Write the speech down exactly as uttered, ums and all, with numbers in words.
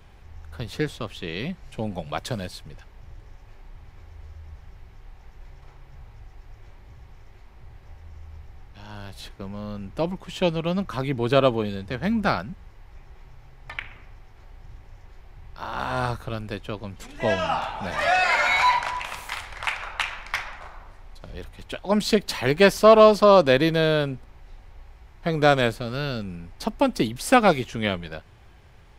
큰 실수 없이 좋은 공 맞춰냈습니다. 아, 지금은 더블 쿠션으로는 각이 모자라 보이는데 횡단. 아, 그런데 조금 두꺼운. 네. 자, 이렇게 조금씩 잘게 썰어서 내리는 횡단에서는 첫 번째 입사각이 중요합니다.